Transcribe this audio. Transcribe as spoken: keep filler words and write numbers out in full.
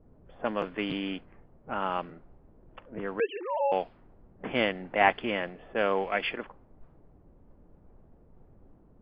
some of the um, the original pin back in. So I should have